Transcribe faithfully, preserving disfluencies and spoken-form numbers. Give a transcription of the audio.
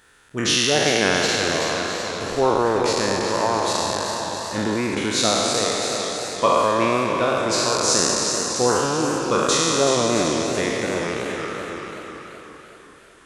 When she recognized her daughter, the poor girl extended her arms to her, and believed her son safe. But Carmine, done his heart sins, for he but too well knew the fate that awaited her.